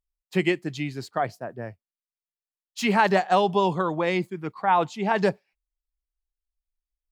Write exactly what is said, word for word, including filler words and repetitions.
to get to Jesus Christ that day. She had to elbow her way through the crowd. She had to